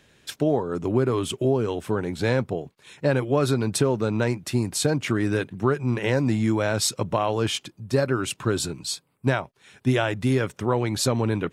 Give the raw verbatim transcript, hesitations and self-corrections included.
For the widow's oil, for an example. And it wasn't until the nineteenth century that Britain and the U S abolished debtors' prisons. Now, the idea of throwing someone into